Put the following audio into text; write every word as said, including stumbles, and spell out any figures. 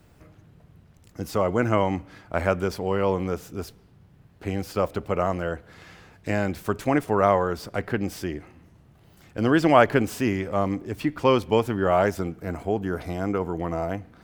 And so I went home. I had this oil and this, this pain stuff to put on there. And for twenty-four hours, I couldn't see. And the reason why I couldn't see, um, if you close both of your eyes and, and hold your hand over one eye,